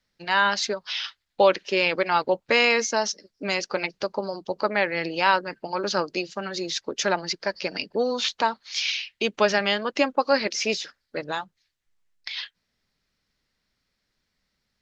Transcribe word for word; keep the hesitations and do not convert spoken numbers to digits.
gimnasio porque, bueno, hago pesas, me desconecto como un poco de mi realidad, me pongo los audífonos y escucho la música que me gusta y pues al mismo tiempo hago ejercicio, ¿verdad?